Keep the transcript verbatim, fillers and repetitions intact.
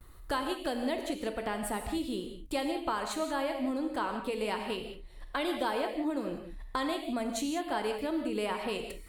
काही कन्नड चित्रपटांसाठीही त्याने पार्श्वगायक म्हणून काम केले आहे आणि गायक म्हणून अनेक मंचीय कार्यक्रम दिले आहेत.